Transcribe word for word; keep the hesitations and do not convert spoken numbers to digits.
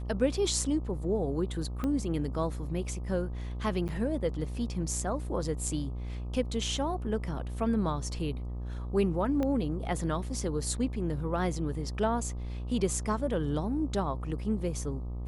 A British sloop of war which was cruising in the Gulf of Mexico, having heard that Lafitte himself was at sea, kept a sharp lookout from the masthead, when one morning, as an officer was sweeping the horizon with his glass, he discovered a long, dark-looking vessel.